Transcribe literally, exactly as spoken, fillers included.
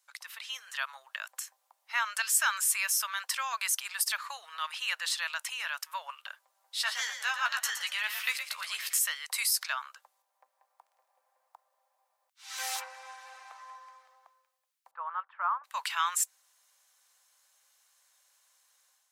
försökte förhindra mordet. Händelsen ses som en tragisk illustration av hedersrelaterat våld. Shahida hade tidigare flytt och gift sig i Tyskland. Donald Trump och hans